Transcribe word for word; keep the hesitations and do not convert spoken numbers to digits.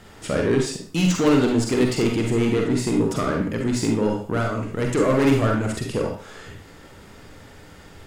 fighters. Each one of them is going to take evade every single time, every single round, right? They're already hard enough to kill.